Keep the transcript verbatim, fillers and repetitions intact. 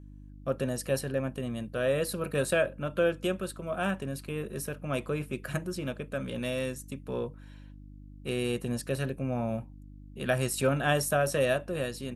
O tenés que hacerle mantenimiento a eso, porque, o sea, no todo el tiempo es como, ah, tienes que estar como ahí codificando, sino que también es tipo, eh, tienes que hacerle como eh, la gestión a esta base de datos y así.